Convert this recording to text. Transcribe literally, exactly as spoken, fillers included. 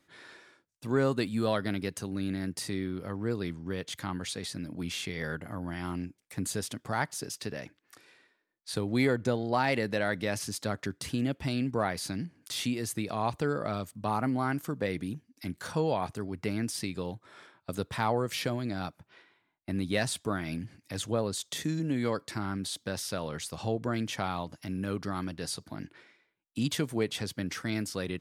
thrilled that you all are going to get to lean into a really rich conversation that we shared around consistent practices today. So we are delighted that our guest is Doctor Tina Payne Bryson. She is the author of Bottom Line for Baby and co-author with Dan Siegel of The Power of Showing Up and The Yes Brain, as well as two New York Times bestsellers, The Whole Brain Child and No Drama Discipline, each of which has been translated